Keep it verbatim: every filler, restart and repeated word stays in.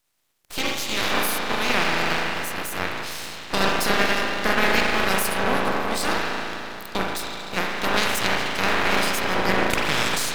Kind hier aus Korea, was er sagt. Und äh, dabei legt man das rohe Gemüse und ja, dabei ist ja klar, welches man nimmt.